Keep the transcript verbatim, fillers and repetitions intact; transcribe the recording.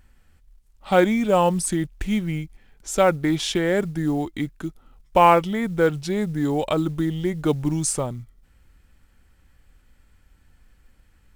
ਹਰੀ ਰਾਮ ਸੇਠੀ ਵੀ ਸਾਡੇ ਸ਼ਹਿਰ ਦਿਓ ਇੱਕ ਪਾਰਲੇ ਦਰਜੇ ਦਿਓ ਅਲਬੇਲੇ ਗੱਭਰੂ ਸਨ।